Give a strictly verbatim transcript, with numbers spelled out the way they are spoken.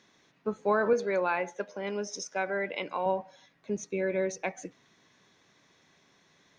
Before it was realized, the plan was discovered and all conspirators executed.